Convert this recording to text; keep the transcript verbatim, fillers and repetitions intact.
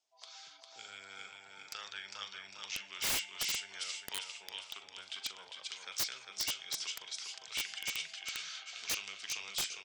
Dalej mamy możliwość rozszerzenia portu, na którym będzie działała aplikacja, więc jest to Polsat osiemdziesiąt. Możemy wykonać